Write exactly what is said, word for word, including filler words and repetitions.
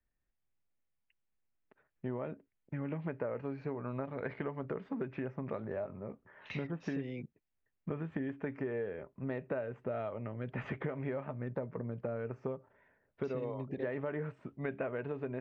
Igual, igual los metaversos sí se vuelven una... re- Es que los metaversos de hecho ya son realidad, ¿no? No sé si, Sí, no sé si viste que Meta está... Bueno, Meta se cambió a Meta por metaverso, sí, pero ya literal. hay varios metaversos en